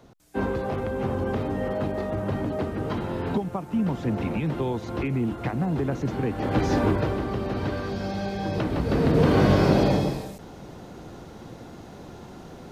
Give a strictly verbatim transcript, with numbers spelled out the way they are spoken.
Compartimos sentimientos en el canal de las estrellas.